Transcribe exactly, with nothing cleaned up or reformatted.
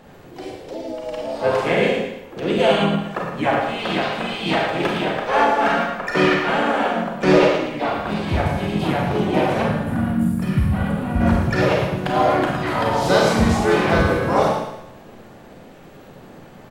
Okay, here we go. Yucky, yucky, yucky, yucky. Ah, ah. Yucky, yucky, yucky, yucky. Sesame Street has been brought